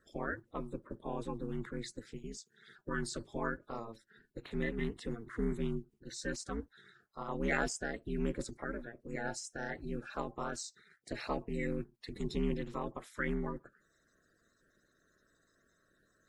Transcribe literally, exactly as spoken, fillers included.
support of the proposal to increase the fees. We're in support of the commitment to improving the system. Uh, we ask that you make us a part of it. We ask that you help us to help you to continue to develop a framework